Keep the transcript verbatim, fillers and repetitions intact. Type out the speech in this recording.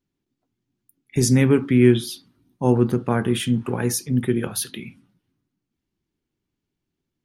His neighbor peers over the partition twice in curiosity.